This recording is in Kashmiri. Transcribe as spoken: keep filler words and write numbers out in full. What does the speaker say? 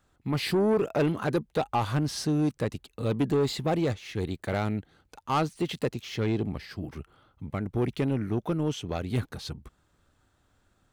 مشہوٗر علم ادب تہٕ آہن سۭتۍ تتِکۍ عٲبِد ٲسۍ واریاہ شٲعری کران تہٕ از تہِ چھِ تتِکۍ شٲعر مشہوٗر۔ بنڈپور کٮ۪ن لوٗکن اوس واریاہ کسب۔